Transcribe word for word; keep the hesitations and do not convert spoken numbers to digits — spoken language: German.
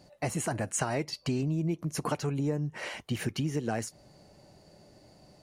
Es ist an der Zeit, denjenigen zu gratulieren, die für diese Leistung